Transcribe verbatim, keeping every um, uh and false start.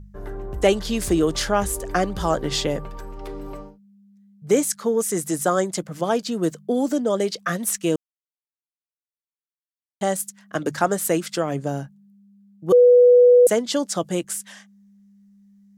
Thank you for your trust and partnership. This course is designed to provide you with all the knowledge and skills to test and become a safe driver. Essential topics